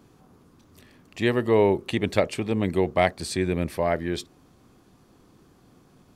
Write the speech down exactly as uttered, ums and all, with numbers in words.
Do you ever go keep in touch with them and go back to see them in five years